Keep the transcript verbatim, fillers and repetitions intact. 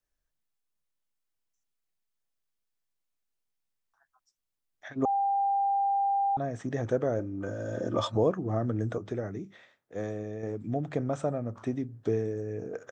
حلو. انا يا سيدي هتابع ال- الاخبار وهعمل اللي انت قلت لي عليه. آه، ممكن مثلا ابتدي